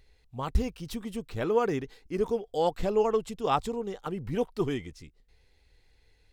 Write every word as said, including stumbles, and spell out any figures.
মাঠে কিছু কিছু খেলোয়াড়ের এরকম অখেলোয়াড়োচিত আচরণে আমি বিরক্ত হয়ে গেছি।